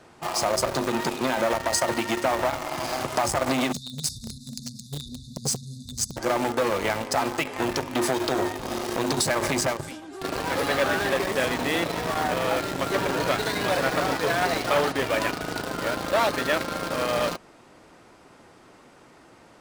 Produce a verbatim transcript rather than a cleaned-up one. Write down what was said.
Salah satu bentuknya adalah pasar digital, Pak. Pasar digital Instagramable yang cantik untuk difoto, untuk selfie-selfie. Dengan digital ini uh, semakin terbuka masyarakat untuk tahu lebih banyak. Ya, artinya uh,